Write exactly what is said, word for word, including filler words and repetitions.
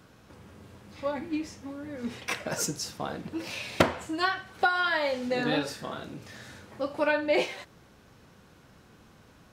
Why are you so rude? Because it's fun. It's not fun. It is fun. Look what I made.